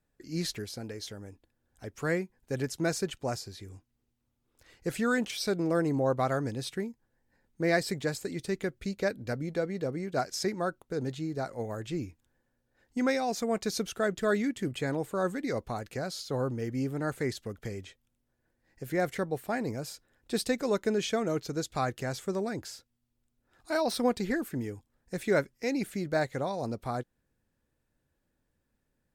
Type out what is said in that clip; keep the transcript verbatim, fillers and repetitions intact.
Easter Sunday sermon. I pray that its message blesses you. If you're interested in learning more about our ministry, may I suggest that you take a peek at w w w dot s t mark bemidji dot org. You may also want to subscribe to our YouTube channel for our video podcasts, or maybe even our Facebook page. If you have trouble finding us, just take a look in the show notes of this podcast for the links. I also want to hear from you. If you have any feedback at all on the podcast,